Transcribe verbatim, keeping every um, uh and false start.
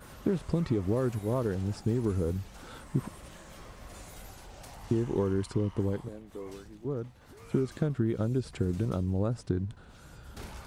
There's plenty of large water in this neighborhood. We gave orders to let the white man go where he would, through his country undisturbed and unmolested.